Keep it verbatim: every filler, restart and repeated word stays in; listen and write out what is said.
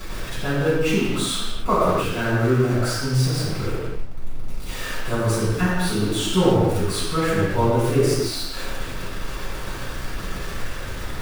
and her cheeks puckered and relaxed incessantly. There was an absolute storm of expression upon their faces.